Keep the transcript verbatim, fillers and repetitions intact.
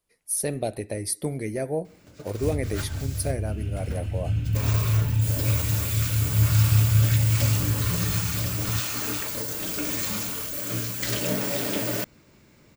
Zenbat eta hiztun gehiago, orduan eta hizkuntza erabilgarriagoa.